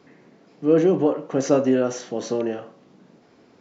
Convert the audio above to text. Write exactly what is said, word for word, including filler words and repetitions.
Virgil bought Quesadillas for Sonia